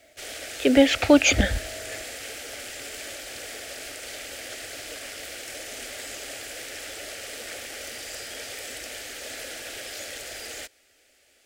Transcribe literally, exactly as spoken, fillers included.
Тебе скучно?